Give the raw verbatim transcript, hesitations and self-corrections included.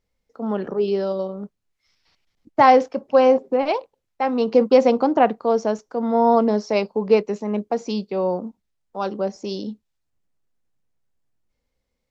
como el ruido. ¿Sabes qué puede ser? También que empiece a encontrar cosas como, no sé, juguetes en el pasillo o algo así.